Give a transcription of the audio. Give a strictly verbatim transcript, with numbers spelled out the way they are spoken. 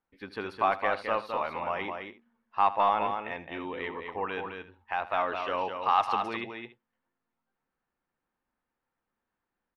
to this podcast stuff, so I might hop on and do a recorded half-hour show, possibly.